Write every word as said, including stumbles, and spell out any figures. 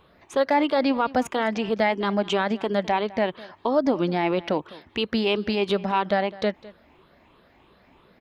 सरकारी गाॾियूं वापसि कराइण जी हिदायतनामो जारी कंदड़ डायरेक्टर उहिदो विञाए वेठो। P P M P A जो भाउ डायरेक्टर